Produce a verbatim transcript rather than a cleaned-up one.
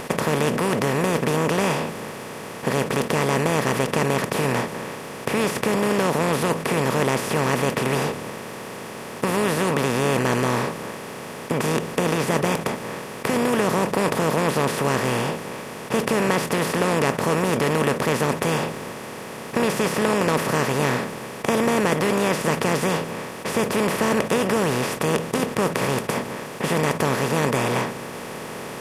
Que les goûts de mes Bingley, répliqua la mère avec amertume, puisque nous n'aurons aucune relation avec lui. Vous oubliez, maman, dit Elisabeth, que nous le rencontrerons en soirée, et que Master Slong a promis de nous le présenter. Missus Slong n'en fera rien. Elle-même a deux nièces à caser. C'est une femme égoïste et hypocrite. Je n'attends rien d'elle.